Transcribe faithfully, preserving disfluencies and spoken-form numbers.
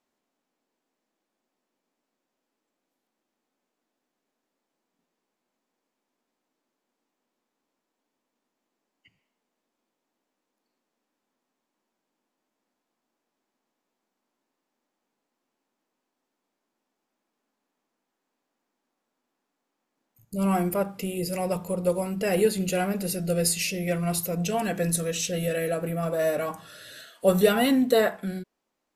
No, no, infatti sono d'accordo con te. Io sinceramente se dovessi scegliere una stagione penso che sceglierei la primavera. Ovviamente,